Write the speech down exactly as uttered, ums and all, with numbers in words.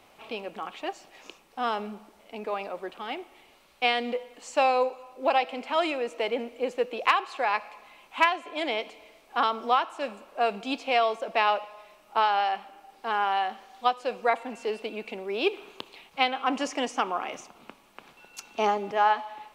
being obnoxious um, and going over time. And so what I can tell you is that, in, is that the abstract has in it um, lots of, of details about, uh, uh, lots of references that you can read. And I'm just going to summarize. And uh,